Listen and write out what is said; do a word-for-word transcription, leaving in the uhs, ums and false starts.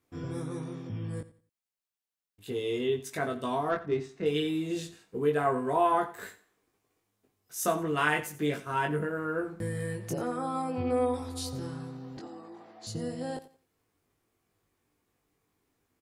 Okay, it's kind of dark. The stage with a rock, some lights behind her.